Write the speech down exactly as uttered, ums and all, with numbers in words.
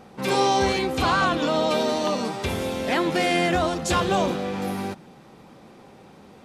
Tu in fallo è un vero giallo.